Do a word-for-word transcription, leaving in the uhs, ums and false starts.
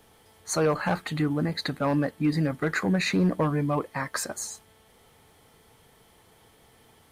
So you'll have to do Linux development using a virtual machine or remote access.